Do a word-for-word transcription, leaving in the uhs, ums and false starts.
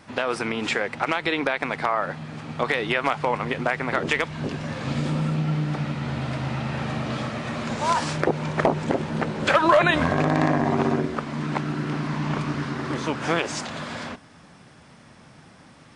That was a mean trick. I'm not getting back in the car. Okay, you have my phone. I'm getting back in the car. Jacob. What? They're running! I'm so pissed.